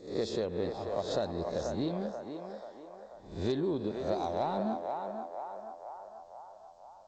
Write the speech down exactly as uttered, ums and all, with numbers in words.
קשר בין ארפחשד לקזים, ולוד וארם,